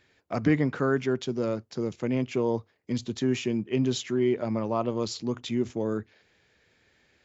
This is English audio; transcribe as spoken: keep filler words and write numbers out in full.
a big encourager to the to the financial institution industry. Um, and a lot of us look to you for